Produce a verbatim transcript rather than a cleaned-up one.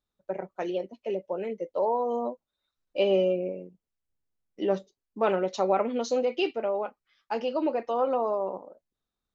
perros calientes que le ponen de todo. Eh, los, bueno, los chaguarmas no son de aquí, pero bueno, aquí como que todo lo,